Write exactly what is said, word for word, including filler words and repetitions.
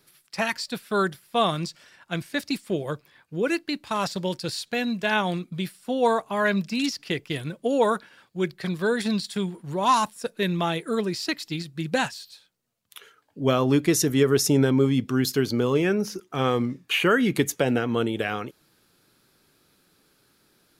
tax-deferred funds. I'm fifty-four. Would it be possible to spend down before R M Ds kick in, or would conversions to Roth in my early sixties be best? Well, Lucas, have you ever seen that movie Brewster's Millions? Um, sure, you could spend that money down.